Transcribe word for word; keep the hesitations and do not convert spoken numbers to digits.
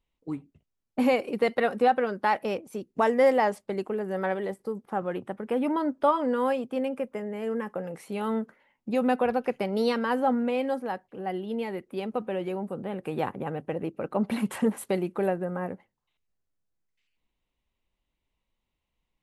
Uy, Y te, pre- te iba a preguntar, eh, sí, ¿cuál de las películas de Marvel es tu favorita? Porque hay un montón, ¿no? Y tienen que tener una conexión. Yo me acuerdo que tenía más o menos la, la línea de tiempo, pero llegó un punto en el que ya, ya me perdí por completo en las películas de Marvel.